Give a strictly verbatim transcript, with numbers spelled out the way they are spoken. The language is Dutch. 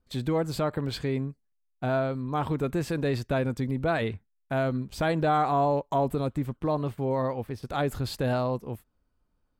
door te zakken misschien. Um, maar goed, dat is in deze tijd natuurlijk niet bij. Um, zijn daar al alternatieve plannen voor? Of is het uitgesteld? Of